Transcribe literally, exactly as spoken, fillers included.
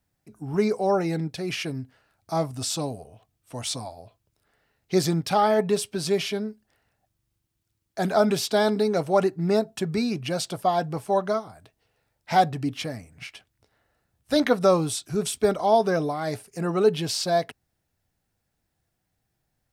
reorientation of the soul for Saul. His entire disposition and understanding of what it meant to be justified before God had to be changed. Think of those who've spent all their life in a religious sect